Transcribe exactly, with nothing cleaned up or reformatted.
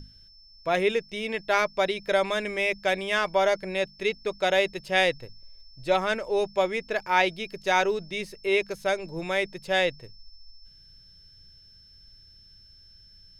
पहिल तीनटा परिक्रमणमे कनिआँ बरक नेतृत्व करैत छथि, जहन ओ पवित्र आगिक चारू दिस एक सङ्ग घुमैत छथि।